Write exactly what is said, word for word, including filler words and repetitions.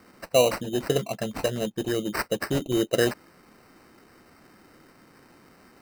стала свидетелем окончания периода чистоты и репрессий